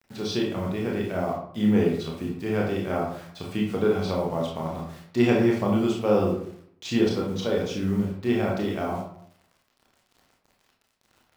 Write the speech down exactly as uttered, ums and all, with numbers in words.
Så se, om det her det er e-mail-trafik, det her det er trafik for den her samarbejdspartner, det her det er fra nyhedsbrevet tirsdag den treogtyvende, det her det er